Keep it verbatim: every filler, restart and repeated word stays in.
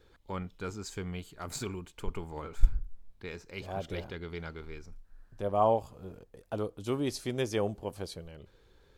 Und das ist für mich absolut Toto Wolff. Der ist echt ja, ein schlechter der, Gewinner gewesen. Der war auch, also so wie ich es finde, sehr unprofessionell.